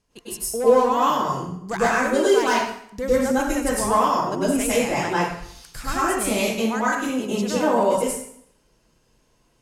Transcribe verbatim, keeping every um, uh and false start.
or wrong. Right. I really like, there's, there's nothing that's wrong. wrong. Let me say that. that. Like, content and marketing in general is